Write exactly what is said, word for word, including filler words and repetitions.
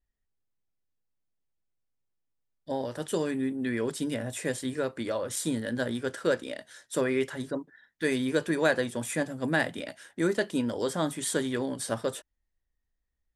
哦，它作为旅旅游景点，它确实一个比较吸引人的一个特点，作为它一个对一个对外的一种宣传和卖点。由于在顶楼上去设计游泳池和